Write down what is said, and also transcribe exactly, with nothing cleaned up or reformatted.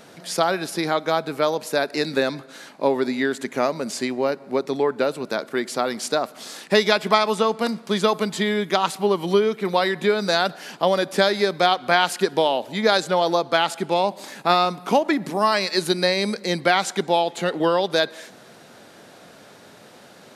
Excited to see how God develops that in them over the years to come and see what, what the Lord does with that. Pretty exciting stuff. Hey, you got your Bibles open? Please open to Gospel of Luke. And while you're doing that, I want to tell you about basketball. You guys know I love basketball. Um, Kobe Bryant is a name in basketball ter- world that